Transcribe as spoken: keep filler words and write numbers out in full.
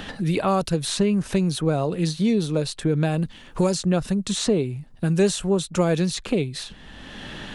the art of saying things well is useless to a man who has nothing to say, and this was Dryden's case.